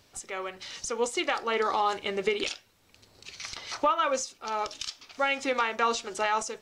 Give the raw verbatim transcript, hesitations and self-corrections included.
ago, and so we'll see that later on in the video. While I was uh, running through my embellishments, I also